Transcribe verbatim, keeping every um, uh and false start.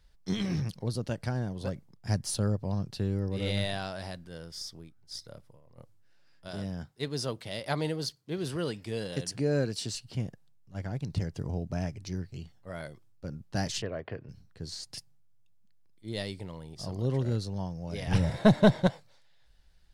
Was it that kind of, was like, had syrup on it too or whatever? Yeah, it had the sweet stuff on it. Uh, yeah. It was okay. I mean, it was it was really good. It's good. It's just you can't, like, I can tear through a whole bag of jerky. Right. But that shit I couldn't because... Yeah, you can only eat so a little much, right? Goes a long way. Yeah. yeah.